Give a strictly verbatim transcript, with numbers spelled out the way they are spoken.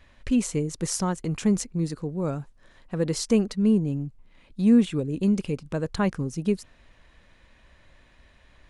Pieces, besides intrinsic musical worth, have a distinct meaning, usually indicated by the titles he gives.